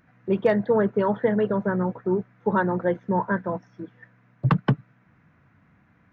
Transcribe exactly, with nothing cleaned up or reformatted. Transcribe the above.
Les canetons étaient enfermés dans un enclos pour un engraissement intensif.